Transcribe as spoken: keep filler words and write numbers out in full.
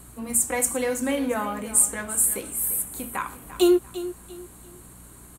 Momentos para escolher os melhores para vocês. Que tal?